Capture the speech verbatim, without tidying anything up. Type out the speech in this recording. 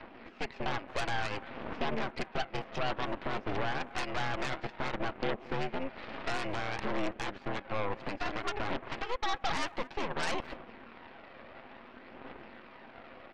Six months when I somehow picked up this job on the Price is Right, and uh, now I've just started my fourth season, and uh, having an absolute ball. It's been so much fun. You're both actors too, right?